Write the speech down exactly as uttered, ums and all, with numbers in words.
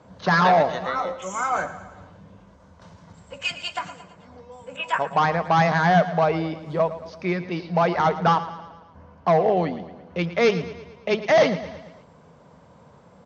chào học bài nó bài hai bài dọc kia thì bài áo đọc ôi in in in in